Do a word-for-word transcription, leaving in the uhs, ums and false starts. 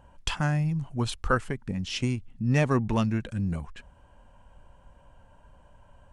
Time was perfect, and she never blundered a note.